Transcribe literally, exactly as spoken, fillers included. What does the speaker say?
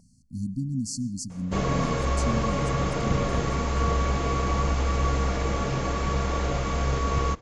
I had been in the service of the Navy for two years after